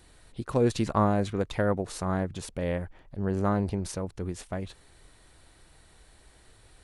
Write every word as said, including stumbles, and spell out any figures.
He closed his eyes with a terrible sigh of despair and resigned himself to his fate.